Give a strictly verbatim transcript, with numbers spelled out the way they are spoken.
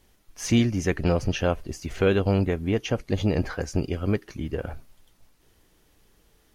Ziel dieser Genossenschaft ist die Förderung der wirtschaftlichen Interessen ihrer Mitglieder.